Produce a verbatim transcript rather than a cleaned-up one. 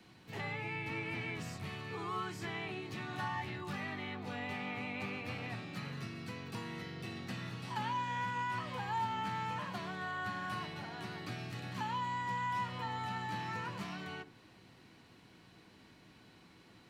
Ace, whose angel are you anyway? Oh, oh, oh, oh.